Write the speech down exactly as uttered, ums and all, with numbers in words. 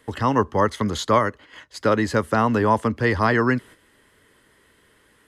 counterparts from the start. Studies have found they often pay higher interest